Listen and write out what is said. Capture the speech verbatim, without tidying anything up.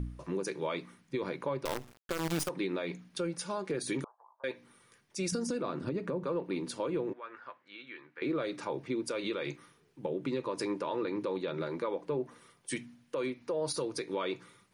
五個席位，呢個係該黨近二十年嚟最差嘅選舉成績。自新西蘭喺一九九六年採用混合議員比例投票制以嚟，冇邊一個政黨領導人能夠獲到絕對多數席位。